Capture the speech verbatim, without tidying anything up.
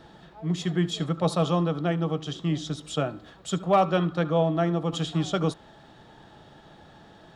musi być wyposażone w najnowocześniejszy sprzęt. Przykładem tego najnowocześniejszego